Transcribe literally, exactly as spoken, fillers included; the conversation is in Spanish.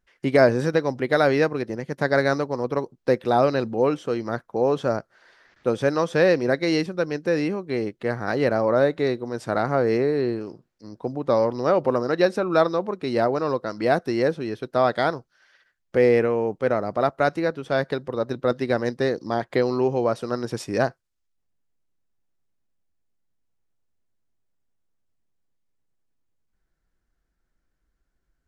Y que a veces se te complica la vida porque tienes que estar cargando con otro teclado en el bolso y más cosas. Entonces, no sé, mira que Jason también te dijo que, que ajá, ya era hora de que comenzaras a ver un computador nuevo. Por lo menos ya el celular no, porque ya, bueno, lo cambiaste y eso, y eso está bacano. Pero, pero ahora para las prácticas, tú sabes que el portátil prácticamente, más que un lujo, va a ser una necesidad.